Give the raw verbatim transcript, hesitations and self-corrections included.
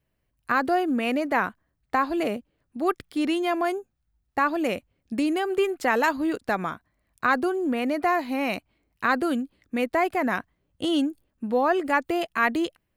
ᱟᱫᱚᱭ ᱢᱮᱱ ᱮᱫᱟ ᱛᱟᱦᱞᱮ ᱵᱩᱴ ᱠᱤᱨᱤᱧ ᱟᱹᱢᱟᱹᱧ, ᱛᱟᱦᱞᱮ ᱫᱤᱱᱟᱹᱢ ᱫᱤᱱ ᱪᱟᱞᱟᱜ ᱦᱩᱭᱩᱜ ᱛᱟᱢᱟ ᱾ ᱟᱫᱚᱧ ᱢᱮᱱ ᱮᱫᱟ ᱦᱮᱸ, ᱟᱫᱚᱧ ᱢᱮᱛᱟᱭ ᱠᱟᱱᱟ ᱤᱧ ᱵᱚᱞ ᱜᱟᱛᱮᱜ ᱟᱹᱰᱤ